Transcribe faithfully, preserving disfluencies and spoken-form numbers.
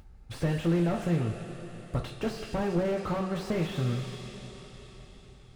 Substantially nothing, but just by way of conversation.